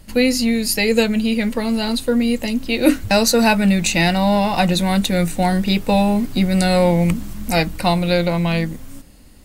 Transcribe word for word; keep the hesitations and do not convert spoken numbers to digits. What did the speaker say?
Please use they, them, and he, him pronouns for me, thank you. I also have a new channel. I just wanted to inform people, even though I've commented on my